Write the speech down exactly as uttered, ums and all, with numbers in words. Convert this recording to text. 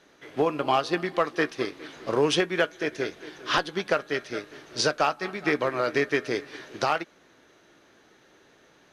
वो नमाजें भी पढ़ते थे, रोजे भी रखते थे, हज भी करते थे, ज़कातें भी दे देते थे, दाढ़ी